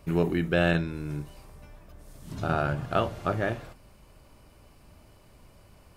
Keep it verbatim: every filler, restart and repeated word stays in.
what we've been... Uh, oh, okay.